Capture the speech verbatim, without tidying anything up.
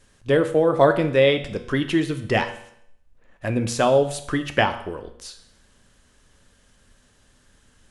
Therefore hearken they to the preachers of death, and themselves preach backwards.